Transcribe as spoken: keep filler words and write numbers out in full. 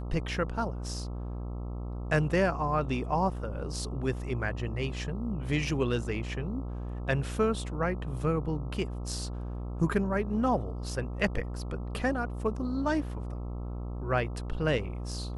picture palace. And there are the authors with imagination, visualization, and first-rate verbal gifts, who can write novels and epics but cannot for the life of them write plays